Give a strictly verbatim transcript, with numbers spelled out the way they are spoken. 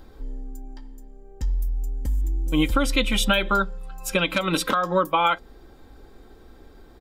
When you first get your sniper, it's going to come in this cardboard box.